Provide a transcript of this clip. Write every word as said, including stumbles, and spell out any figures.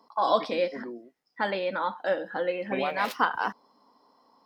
อ๋อโอเคทะเลเนาะเออทะเลทะเลหน้าผา